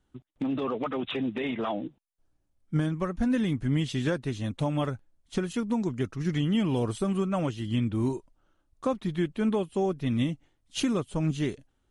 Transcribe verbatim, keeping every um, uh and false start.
용도로 와도 첸데이 라운 멘버 팬들링 비미 시자 대신 통말 칠십 등급제 주주리니 로르 선수 나와시 인도 갑티드 뜬도 조디니 칠러 총지